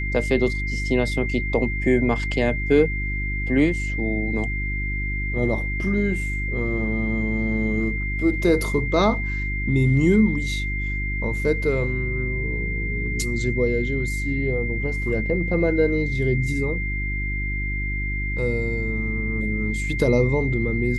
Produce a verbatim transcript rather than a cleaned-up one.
Tu as fait d'autres destinations qui t'ont pu marquer un peu plus ou non? Alors, plus, euh, peut-être pas, mais mieux, oui. En fait, euh, j'ai voyagé aussi, euh, donc là, c'était il y a quand même pas mal d'années, je dirais dix ans, euh, suite à la vente de ma maison.